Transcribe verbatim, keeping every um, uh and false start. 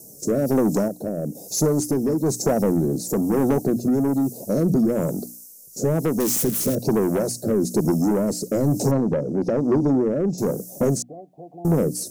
Traveler dot com shows the latest travel news from your local community and beyond. Travel the spectacular west coast of the U S and Canada without leaving your armchair and start taking notes